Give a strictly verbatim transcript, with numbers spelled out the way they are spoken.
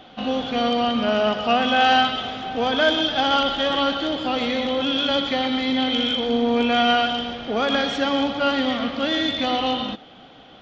ربك وما قلى وللآخرة خير لك من الأولى ولسوف يعطيك ربك